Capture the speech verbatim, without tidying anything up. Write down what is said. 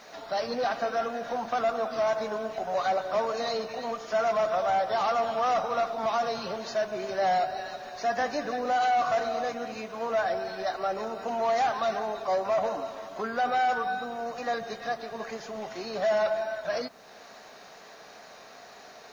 فإن اعتزلوكم فلم يقاتلوكم وألقوا إليكم السلم فما جعل الله لكم عليهم سبيلا ستجدون آخرين يريدون أن يأمنوكم ويأمنوا قومهم كلما ردوا إلى الفتنة أركسوا فيها فإن